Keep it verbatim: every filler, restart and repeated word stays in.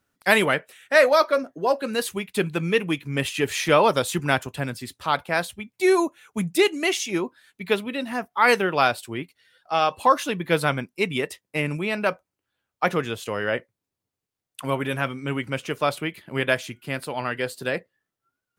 Anyway, hey, welcome, welcome this week to the Midweek Mischief Show of the Supernatural Tendencies podcast. We do, we did miss you because we didn't have either last week, uh, partially because I'm an idiot, and we end up, I told you the story, right? Well, we didn't have a Midweek Mischief last week, and we had to actually cancel on our guest today.